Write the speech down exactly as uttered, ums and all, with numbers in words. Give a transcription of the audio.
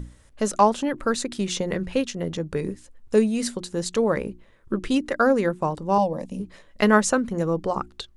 His alternate persecution and patronage of Booth, though useful to the story, repeat the earlier fault of Allworthy, and are something of a blot.